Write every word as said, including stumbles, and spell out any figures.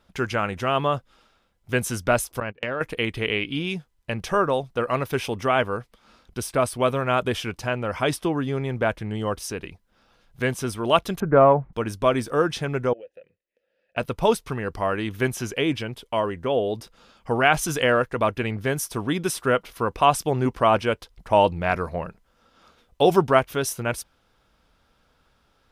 Johnny Drama, Vince's best friend Eric, A K A E, and Turtle, their unofficial driver, discuss whether or not they should attend their high school reunion back in New York City. Vince is reluctant to go, but his buddies urge him to go with him. At the post-premiere party, Vince's agent, Ari Gold, harasses Eric about getting Vince to read the script for a possible new project called Matterhorn. Over breakfast the next